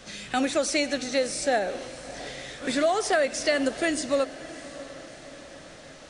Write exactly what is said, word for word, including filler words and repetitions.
And we shall see that it is so. We shall also extend the principle of